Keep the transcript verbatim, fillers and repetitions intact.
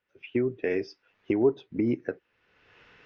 a few days he would be at